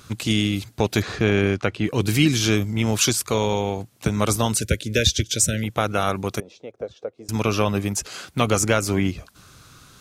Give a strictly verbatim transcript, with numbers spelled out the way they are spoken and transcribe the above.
po tych takiej odwilży, mimo wszystko ten marznący taki deszczyk czasami pada, albo ten śnieg też taki zmrożony, więc noga z gazu i